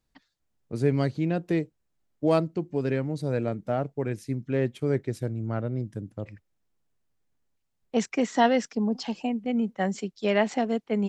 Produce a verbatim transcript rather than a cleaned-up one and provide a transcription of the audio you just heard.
O sea, imagínate cuánto podríamos adelantar por el simple hecho de que se animaran a intentarlo. Es que sabes que mucha gente ni tan siquiera se ha detenido